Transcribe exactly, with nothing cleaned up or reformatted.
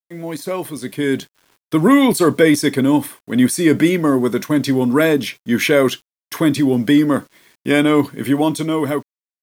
Myself as a kid. The rules are basic enough. When you see a Beamer with a twenty-one reg, you shout, twenty-one Beamer. Yeah, no, if you want to know how